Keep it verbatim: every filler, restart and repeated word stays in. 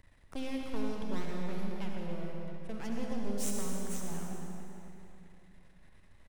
Clear, cold water running everywhere from under the loose falling snow.